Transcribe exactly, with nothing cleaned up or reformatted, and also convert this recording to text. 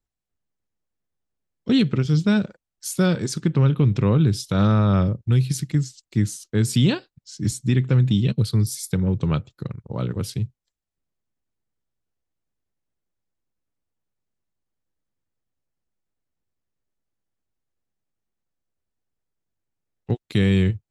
Oye, pero eso está, está, eso que toma el control está, ¿no dijiste que es, que es, es I A? ¿Es, es directamente I A o es un sistema automático o algo así? Ok,